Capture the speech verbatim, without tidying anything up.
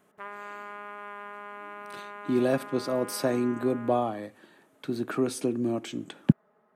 He left without saying good-bye to the crystal merchant.